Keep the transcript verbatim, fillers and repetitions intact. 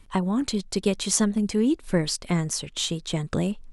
"I wanted to get you something to eat first," answered she gently.